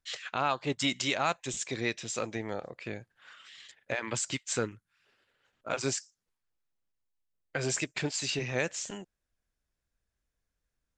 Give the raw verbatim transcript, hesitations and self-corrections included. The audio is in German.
Ah, okay, die, die Art des Gerätes, an dem er, okay. Ähm, was gibt's denn? Also es, also es gibt künstliche Herzen.